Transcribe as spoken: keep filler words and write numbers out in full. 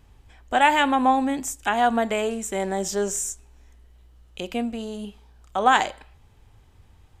But I have my moments, I have my days, and it's just, it can be a lot.